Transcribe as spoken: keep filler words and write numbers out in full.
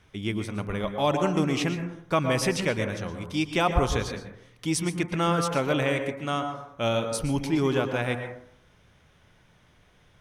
ये गुजरना पड़ेगा। ऑर्गन डोनेशन का मैसेज क्या देना चाहोगे कि ये क्या प्रोसेस है, कि इसमें कितना स्ट्रगल है, कितना स्मूथली हो जाता है?